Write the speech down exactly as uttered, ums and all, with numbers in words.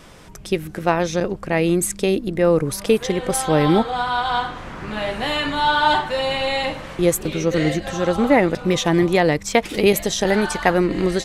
w gwarze ukraińskiej i białoruskiej, czyli po swojemu. Jest to dużo ludzi, którzy rozmawiają w mieszanym dialekcie. Jest też szalenie ciekawy muzycznie